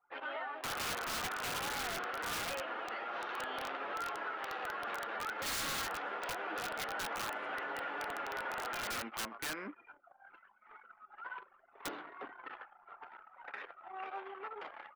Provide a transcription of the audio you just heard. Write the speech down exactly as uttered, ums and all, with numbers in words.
Pumpkin.